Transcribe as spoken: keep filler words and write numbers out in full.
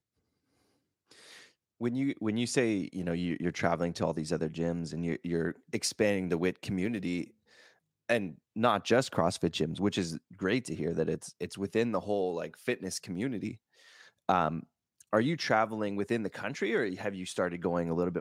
When you when you say, you know, you you're traveling to all these other gyms and you're you're expanding the W I T community and not just CrossFit gyms, which is great to hear that it's it's within the whole like fitness community. Um, are you traveling within the country or have you started going a little bit